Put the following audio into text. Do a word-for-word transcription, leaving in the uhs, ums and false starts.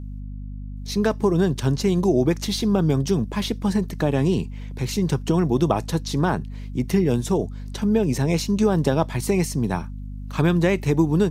싱가포르는 전체 인구 오백칠십만 명 중 팔십 퍼센트가량이 백신 접종을 모두 마쳤지만 이틀 연속 천 명 이상의 신규 환자가 발생했습니다. 감염자의 대부분은